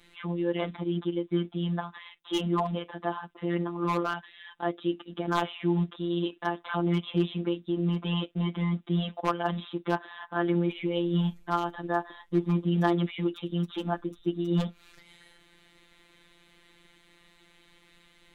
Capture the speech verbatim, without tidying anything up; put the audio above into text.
Shumyuren taringile zedina, Jingyong tada hapernang rola, Ajik gana shunki, Tamu chasing begi mede, Nedenti, Kolan shika, Alimishui, Tada, Zedina, Nimshu, Chicken Chinga, Sigi.